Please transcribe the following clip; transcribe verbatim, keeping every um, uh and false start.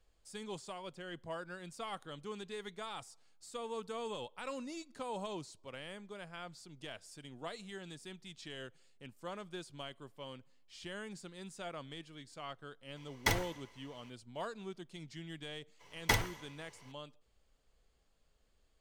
Single solitary partner in soccer. I'm doing the David Goss solo dolo. I don't need co-hosts, but I am going to have some guests sitting right here in this empty chair in front of this microphone, sharing some insight on Major League Soccer and the world with you on this Martin Luther King Junior Day and through the next month.